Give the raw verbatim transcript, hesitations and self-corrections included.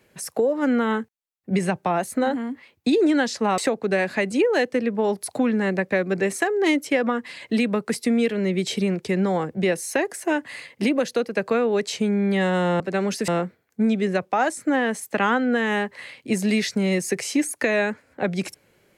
скованно, безопасно, uh-huh. и не нашла. Все, куда я ходила, это либо олдскульная такая бэ дэ эс эм-ная тема, либо костюмированные вечеринки, но без секса, либо что-то такое очень... Потому что небезопасное, странное, излишне сексистское, объективное.